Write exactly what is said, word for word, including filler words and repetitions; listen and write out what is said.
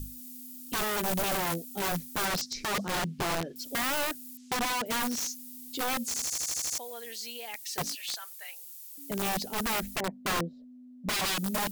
in the middle of those two ideas. Or, you know, as Jade's whole other z-axis or something. And there's other factors that make